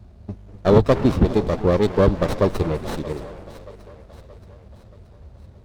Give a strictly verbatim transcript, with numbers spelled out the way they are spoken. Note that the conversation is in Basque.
abokatuz betetako aretoan bazkaltzen ari ziren.